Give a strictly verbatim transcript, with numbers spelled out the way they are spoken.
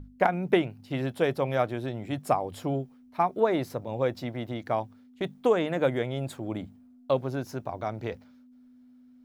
肝病其实最重要就是你去找出它为什么会 G P T 高，去对那个原因处理，而不是吃保肝片。